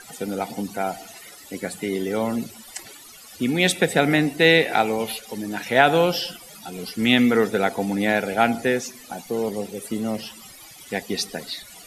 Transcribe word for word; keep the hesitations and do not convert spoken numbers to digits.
de la Junta de Castilla y León, y muy especialmente a los homenajeados, a los miembros de la comunidad de regantes, a todos los vecinos que aquí estáis.